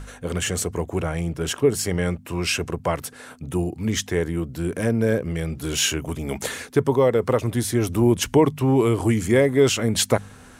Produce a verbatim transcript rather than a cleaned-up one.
A Renascença procura ainda esclarecimentos por parte do Ministério de Ana Mendes Godinho. Tempo agora para as notícias do desporto. Rui Viegas, em destaque.